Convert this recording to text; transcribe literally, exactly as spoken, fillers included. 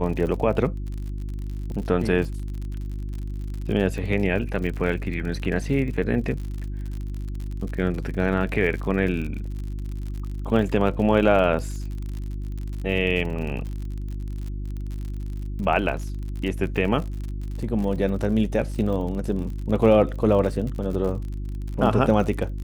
con Diablo cuatro. Entonces, sí. se me hace genial también poder adquirir una skin así, diferente. Aunque no tenga nada que ver con el con el tema como de las eh, balas y este tema. Sí, como ya no tan militar, sino una, una colaboración con otro con otra temática.